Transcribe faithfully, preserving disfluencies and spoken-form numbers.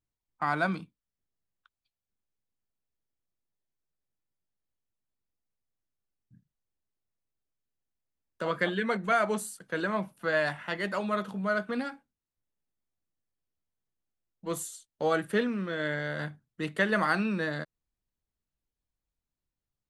عالمي. طب اكلمك بقى، بص اكلمك في حاجات اول مره تاخد بالك منها. بص هو الفيلم آه، بيتكلم عن